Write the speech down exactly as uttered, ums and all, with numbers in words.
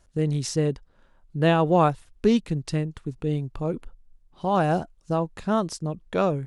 Then he said, Now, wife, be content with being pope. Higher thou canst not go.